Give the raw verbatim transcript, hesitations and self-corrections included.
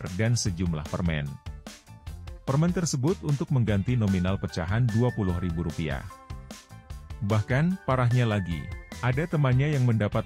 dan sejumlah permen. Permen tersebut untuk mengganti nominal pecahan dua puluh ribu rupiah. Bahkan, parahnya lagi, ada temannya yang mendapat